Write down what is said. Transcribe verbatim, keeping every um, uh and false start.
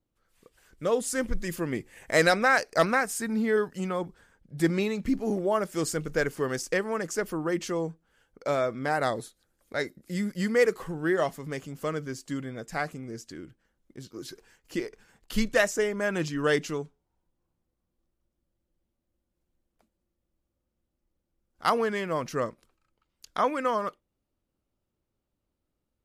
No sympathy for me. And I'm not, I'm not sitting here, you know, demeaning people who want to feel sympathetic for him. It's everyone except for Rachel uh, Maddow. Like, you, you made a career off of making fun of this dude and attacking this dude. It's, keep that same energy, Rachel. I went in on Trump. I went on.